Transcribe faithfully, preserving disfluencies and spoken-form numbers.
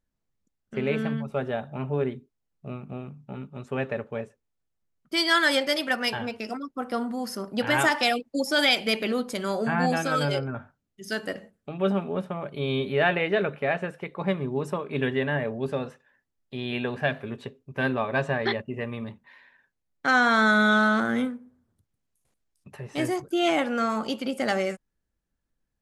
Si le dicen Mm, buzo allá, un hoodie, un, un, un, un suéter, pues. sí, no, no, yo entendí, pero me, me Ah, quedé como porque un buzo. Yo pensaba ah, que era un buzo de, de peluche, no un ah, no, buzo no, no, no, de, no. de suéter. Un buzo, un buzo. Y, y dale, ella lo que hace es que coge mi buzo y lo llena de buzos y lo usa de peluche. Entonces lo abraza y así se mime. Ay, ese Entonces, es tierno y triste a la vez.